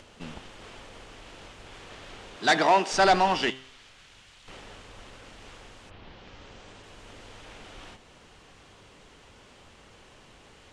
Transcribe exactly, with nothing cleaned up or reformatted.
La grande salle à manger.